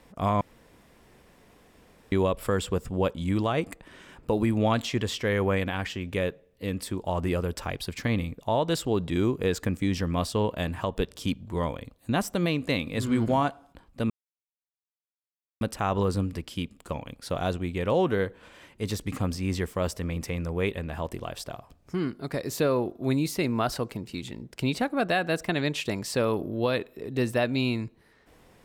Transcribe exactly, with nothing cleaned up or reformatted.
Um, you up first with what you like, but we want you to stray away and actually get into all the other types of training. All this will do is confuse your muscle and help it keep growing. And that's the main thing, is mm-hmm. we want the metabolism to keep going. So as we get older, it just becomes easier for us to maintain the weight and the healthy lifestyle. Hmm. Okay. So when you say muscle confusion, can you talk about that? That's kind of interesting. So what does that mean?